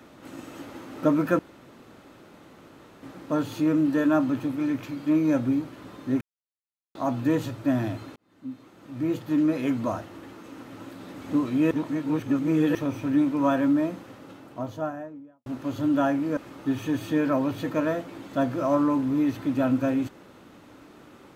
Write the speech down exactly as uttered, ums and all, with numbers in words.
कभी कभी पर सीएम देना बच्चों के लिए ठीक नहीं है अभी, लेकिन आप दे सकते हैं बीस दिन में एक बार। तो ये कुछ सब्सिडियों के बारे में आशा है ये आपको पसंद आएगी, जिससे शेयर अवश्य करें ताकि और लोग भी इसकी जानकारी